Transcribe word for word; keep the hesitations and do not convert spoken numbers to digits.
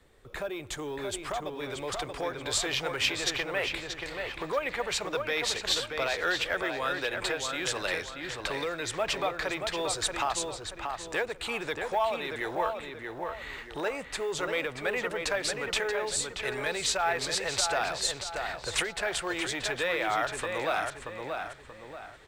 A cutting tool is probably the most important decision a machinist can make. We're going to cover some of the basics, but I urge everyone that intends to use a lathe to learn as much about cutting tools as possible. They're the key to the quality of your work. Lathe tools are made of many different types of materials in many sizes and styles. The three types we're using today are, from the left,